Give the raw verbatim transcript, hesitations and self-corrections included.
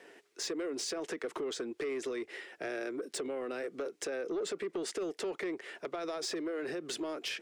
St Mirren Celtic, of course, in Paisley um, tomorrow night. But uh, lots of people still talking about that St Mirren Hibs match